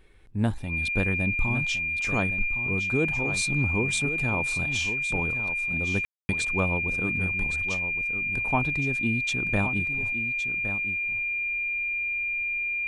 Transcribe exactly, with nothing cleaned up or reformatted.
Nothing is better than paunch, tripe, or good wholesome horse or cow flesh boiled in the liquor mixed well with oatmeal porridge, the quantity of each about equal.